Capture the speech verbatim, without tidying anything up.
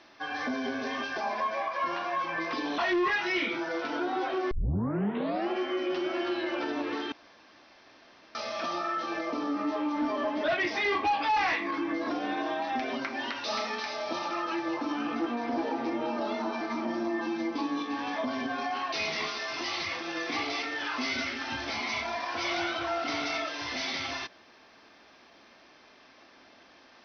Are you ready? Let me see you go back.